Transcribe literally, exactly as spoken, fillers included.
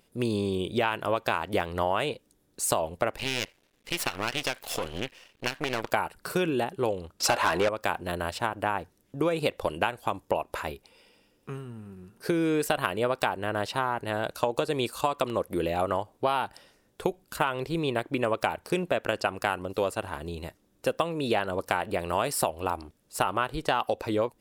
มียานอวกาศอย่างน้อยสองประเภทที่สามารถที่จะขนนักบินอวกาศขึ้นและลงสถานีอวกาศนานาชาติได้ด้วยเหตุผลด้านความปลอดภัยคือสถานีอวกาศนานาชาตินะฮะเขาก็จะมีข้อกำหนดอยู่แล้วเนาะว่าทุกครั้งที่มีนักบินอวกาศขึ้นไปประจำการบนตัวสถานีเนี่ยจะต้องมียานอวกาศอย่างน้อยสองลำสามารถที่จะอพยพ